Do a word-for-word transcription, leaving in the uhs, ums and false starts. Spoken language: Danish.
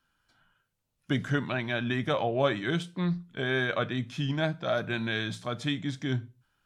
bekymringer ligger over i østen, øh, og det er Kina, der er den øh, strategiske